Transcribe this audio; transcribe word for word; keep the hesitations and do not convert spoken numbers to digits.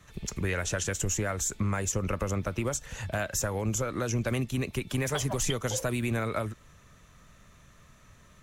Vull dir, les xarxes socials mai són representatives. Eh, segons l'Ajuntament, quin, quina és la situació que s'està vivint al, al